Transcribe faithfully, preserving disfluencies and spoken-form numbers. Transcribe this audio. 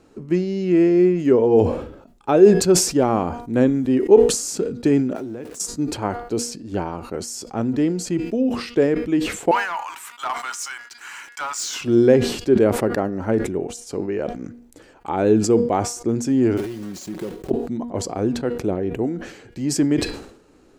Wie jo, altes Jahr nennen die Ups den letzten Tag des Jahres, an dem sie buchstäblich Feuer und Flamme sind, das Schlechte der Vergangenheit loszuwerden. Also basteln sie riesige Puppen aus alter Kleidung, die sie mit